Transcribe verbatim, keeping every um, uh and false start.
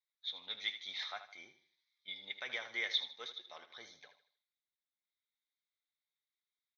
Son objectif raté, il n'est pas gardé à son poste par le président.